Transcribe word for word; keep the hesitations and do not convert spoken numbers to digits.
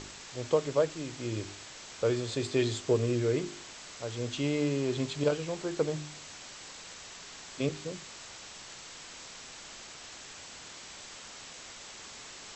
Um toque vai que, que talvez você esteja disponível aí. A gente, a gente viaja junto aí também. Sim, sim.